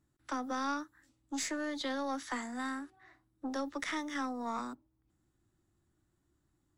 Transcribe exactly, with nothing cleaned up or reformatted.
宝宝，你是不是觉得我烦了？你都不看看我。